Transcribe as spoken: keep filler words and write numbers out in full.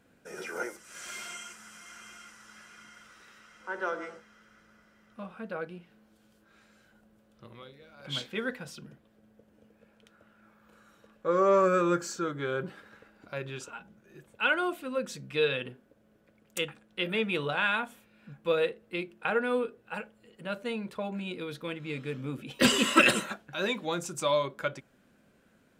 That's right. Hi, doggy. Oh, hi, doggy. Oh my gosh. My favorite customer. Oh, that looks so good. I just... I, I don't know if it looks good. It it made me laugh, but it I don't know. I, nothing told me it was going to be a good movie. I think once it's all cut together,